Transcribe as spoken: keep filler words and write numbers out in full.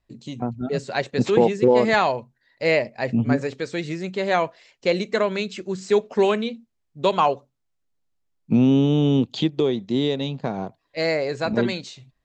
que Aham. pesso- as Um pessoas dizem que é folclore. real. É, as- mas Uhum. as pessoas dizem que é real. Que é literalmente o seu clone do mal. Hum, que doideira, hein, cara? É, Mas exatamente.